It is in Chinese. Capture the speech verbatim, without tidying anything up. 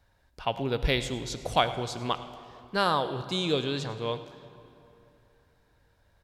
跑步的配速是快或是慢。那我第一个就是想说，